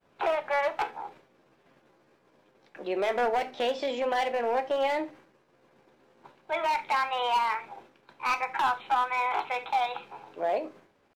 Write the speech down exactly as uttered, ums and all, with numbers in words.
Do you remember what cases you might have been working on? We worked on the uh, agricultural ministry case. Right.